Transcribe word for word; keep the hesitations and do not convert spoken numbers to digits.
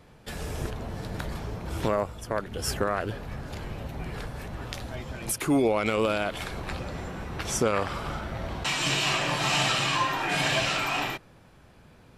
Well, it's hard to describe. It's cool, I know that. So